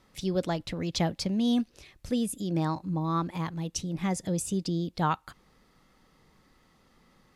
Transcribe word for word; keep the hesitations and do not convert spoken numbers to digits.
If you would like to reach out to me, please email mom at my teen has O C D dot com.